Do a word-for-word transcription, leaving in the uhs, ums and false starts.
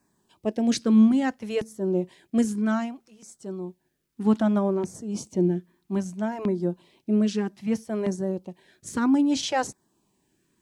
Потому что мы ответственны, мы знаем истину. Вот она у нас истина. Мы знаем ее, и мы же ответственны за это. Самый несчастный